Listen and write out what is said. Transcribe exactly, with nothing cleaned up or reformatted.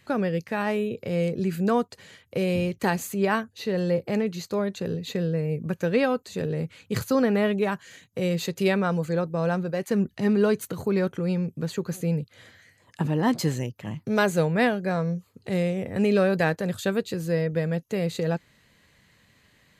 האמריקאי לבנות תעשייה של energy storage, של, של בטריות, של אחסון אנרגיה, שתהיה מהמובילות בעולם, ובעצם הם לא יצטרכו להיות תלויים בשוק הסיני. אבל עד שזה יקרה. מה זה אומר גם? אני לא יודעת, אני חושבת שזה באמת שאלה